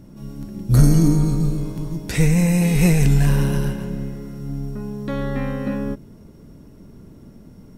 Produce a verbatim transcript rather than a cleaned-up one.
kuphela